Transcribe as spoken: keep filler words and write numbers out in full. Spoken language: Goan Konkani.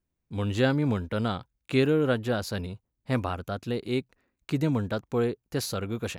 म्हणजे आमी म्हणटना, केरळ राज्य आसा न्ही, हें भारतांतलें एक, कितें म्हणटात पळय, तें सर्ग कशें.